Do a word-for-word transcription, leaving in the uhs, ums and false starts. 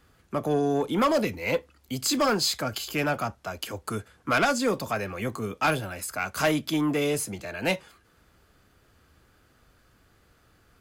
まあ、こう、今までね、一番しか聴けなかった曲。まあ、ラジオとかでもよくあるじゃないですか。解禁です、みたいなね。